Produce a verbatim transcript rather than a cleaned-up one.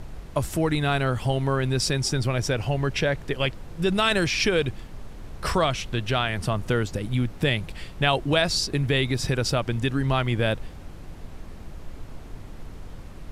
a forty-niner homer in this instance when I said homer check. They, like, the Niners should crush the Giants on Thursday, you would think. Now, Wes in Vegas hit us up and did remind me that